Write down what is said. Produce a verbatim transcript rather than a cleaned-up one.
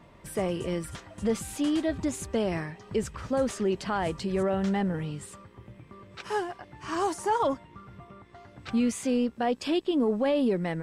say is, the seed of despair is closely tied to your own memories. How so? You see, by taking away your memories,